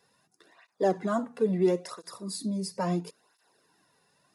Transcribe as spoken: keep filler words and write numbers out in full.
La plainte peut lui être transmise par écrit.